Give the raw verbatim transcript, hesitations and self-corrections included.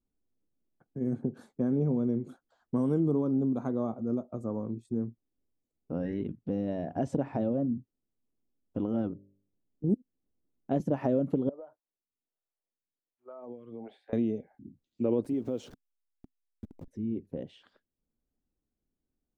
يعني ايه هو نمر؟ ما هو نمر هو النمر حاجة واحدة، لا طبعا مش نمر. طيب آه، اسرع حيوان في الغابة. اسرع حيوان في الغابة. لا برضه مش سريع، ده بطيء فشخ. بطيء فشخ.